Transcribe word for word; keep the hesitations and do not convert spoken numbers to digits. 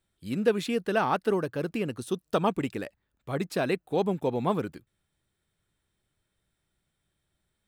இந்த விஷயத்துல ஆத்தரோட கருத்து எனக்கு சுத்தமா பிடிக்கல, படிச்சாலே கோபம் கோபமா வருது.